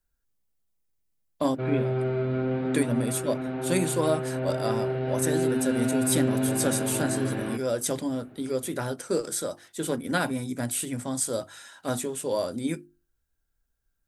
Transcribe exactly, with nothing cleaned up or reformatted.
哦，对了。对的，没错。所以说，呃呃，我在日本这边就见到，这是算是日本一个交通的一个最大的特色，就说你那边一般出行方式，啊、就是说你